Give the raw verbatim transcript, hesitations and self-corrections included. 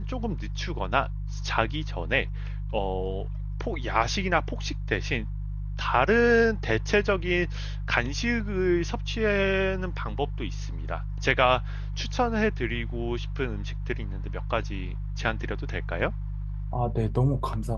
조금 늦추거나 자기 전에 어, 폭, 야식이나 폭식 대신 다른 대체적인 간식을 섭취하는 방법도 있습니다. 제가 추천해 드리고 싶은 음식들이 있는데 몇 가지 제안 드려도 될까요? 아, 네, 너무 감사.